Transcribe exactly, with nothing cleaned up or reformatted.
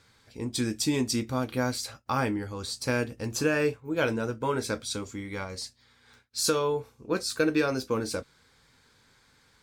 Into the T N T podcast. I am your host Ted, and today we got another bonus episode for you guys. So what's going to be on this bonus episode?